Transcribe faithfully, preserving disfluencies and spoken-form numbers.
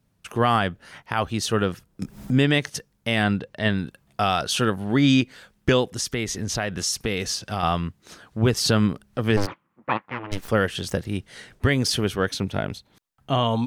describe how he sort of mimicked and and uh, sort of rebuilt the space inside the space um, with some of his flourishes that he brings to his work sometimes. Um,